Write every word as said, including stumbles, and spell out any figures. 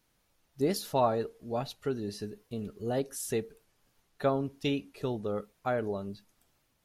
This file was produced in Leixlip, County Kildare, Ireland.